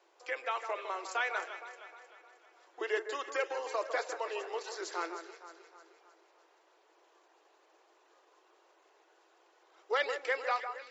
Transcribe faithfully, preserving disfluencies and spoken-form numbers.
came down from Mount Sinai with the two tables of testimony in Moses' hand. When he came down